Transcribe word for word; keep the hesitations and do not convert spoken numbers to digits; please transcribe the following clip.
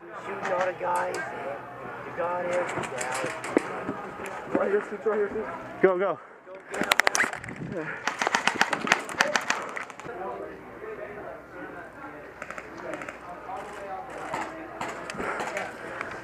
Shooting all the guys. You got it. Down. Right here, sit right here, sit. Go, go. Go get him, man.